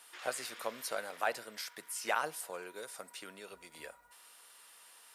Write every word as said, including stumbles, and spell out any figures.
Herzlich willkommen zu einer weiteren Spezialfolge von Pioniere wie wir.